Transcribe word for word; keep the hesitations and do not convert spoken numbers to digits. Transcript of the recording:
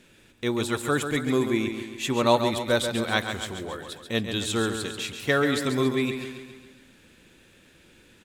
It was her first big movie. She won all these Best New Actress awards and deserves it. She carries the movie.